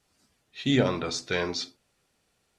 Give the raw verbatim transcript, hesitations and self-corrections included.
He understands.